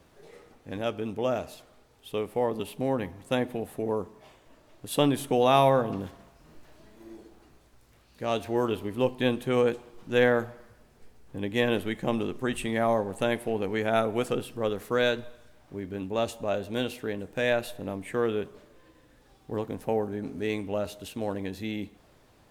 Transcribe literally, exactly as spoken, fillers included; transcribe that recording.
and have been blessed so far this morning. We're thankful for the Sunday school hour and God's Word as we've looked into it there. And again, as we come to the preaching hour, we're thankful that we have with us Brother Fred. We've been blessed by his ministry in the past, and I'm sure that we're looking forward to being blessed this morning as he